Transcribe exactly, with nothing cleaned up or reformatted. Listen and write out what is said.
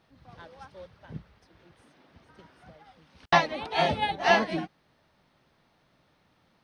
are restored back to its state.